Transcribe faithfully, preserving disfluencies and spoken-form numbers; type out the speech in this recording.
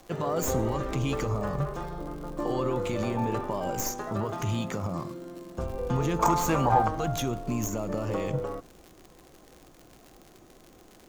मेरे पास वक्त ही कहाँ, औरों के लिए मेरे पास वक्त ही कहाँ। मुझे खुद से मोहब्बत जो इतनी ज्यादा है,